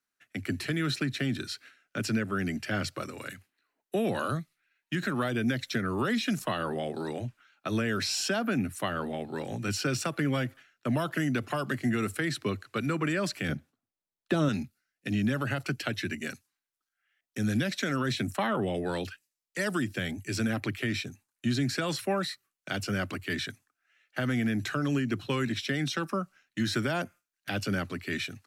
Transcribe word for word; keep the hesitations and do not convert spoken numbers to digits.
and continuously changes. That's a never-ending task, by the way. Or you could write a next-generation firewall rule, a layer seven firewall rule that says something like the marketing department can go to Facebook, but nobody else can. Done. And you never have to touch it again. In the next-generation firewall world, everything is an application. Using Salesforce, that's an application. Having an internally deployed Exchange server, use of that, that's an application.